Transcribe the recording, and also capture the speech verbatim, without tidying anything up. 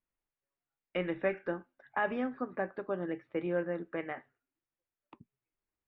En efecto, había un contacto con el exterior del penal.